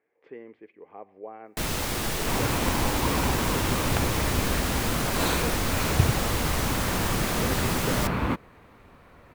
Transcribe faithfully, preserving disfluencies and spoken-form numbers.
teams, if you have one.